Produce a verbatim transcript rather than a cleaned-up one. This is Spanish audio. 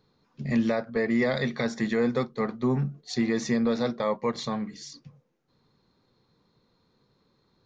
En Latveria, el castillo del Doctor Doom sigue siendo asaltado por zombis.